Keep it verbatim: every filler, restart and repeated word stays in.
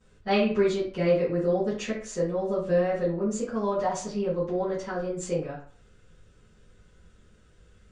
Lady Bridget gave it with all the tricks and all the verve and whimsical audacity of a born Italian singer.